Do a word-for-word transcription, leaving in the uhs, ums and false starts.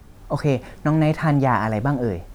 โอเคน้องไนท์ทานยาอะไรบ้างเอ่ย